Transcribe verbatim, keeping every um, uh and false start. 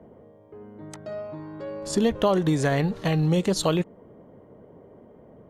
Select all design and make a solid